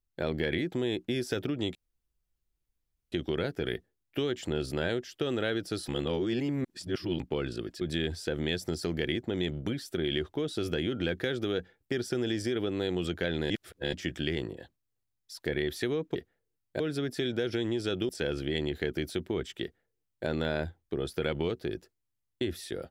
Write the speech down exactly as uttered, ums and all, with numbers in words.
Алгоритмы и сотрудники-кураторы точно знают, что нравится самому или пользователю. Совместно с алгоритмами быстро и легко создают для каждого персонализированное музыкальное впечатление. Скорее всего, пользователь даже не задумывается о звеньях этой цепочки. Она просто работает, и все.